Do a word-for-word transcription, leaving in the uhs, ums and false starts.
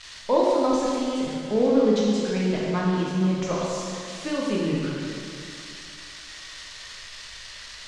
All philosophies and all religions agree that money is mere dross, filthy lucre.